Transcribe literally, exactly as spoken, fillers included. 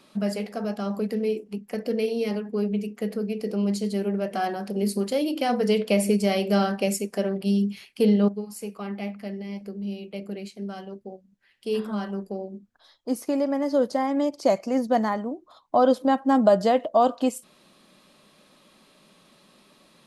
Budget का बताओ, कोई तुम्हें दिक्कत तो नहीं है? अगर कोई भी दिक्कत होगी तो तुम मुझे जरूर बताना। तुमने सोचा है कि क्या बजट कैसे जाएगा, कैसे करोगी, किन लोगों से कांटेक्ट करना है तुम्हें, डेकोरेशन वालों को, केक हाँ, वालों को? इसके लिए मैंने सोचा है मैं एक चेकलिस्ट बना लूं और उसमें अपना बजट और किस